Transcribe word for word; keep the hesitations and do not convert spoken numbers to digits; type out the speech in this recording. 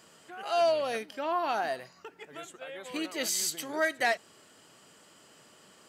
Oh my god! I guess, I guess he destroyed that.